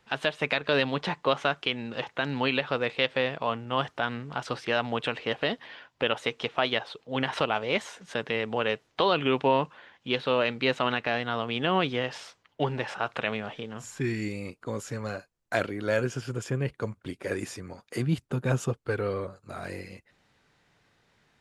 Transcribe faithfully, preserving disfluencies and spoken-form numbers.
hacerse cargo de muchas cosas que n- están muy lejos del jefe o no están asociadas mucho al jefe, pero si es que fallas una sola vez, se te muere todo el grupo y eso empieza una cadena dominó y es un desastre, me imagino. Sí, ¿cómo se llama? Arreglar esa situación es complicadísimo. He visto casos, pero no, eh,